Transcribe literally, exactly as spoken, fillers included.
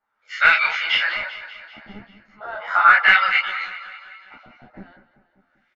נפעל באופן שלם. מחמת דם ודמות.